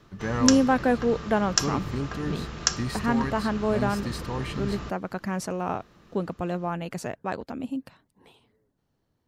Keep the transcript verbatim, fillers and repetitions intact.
Niin, vaikka joku Donald Trump. Niin. Tähän, tähän voidaan ylittää vaikka cancellaa kuinka paljon vaan, eikä se vaikuta mihinkään. Niin.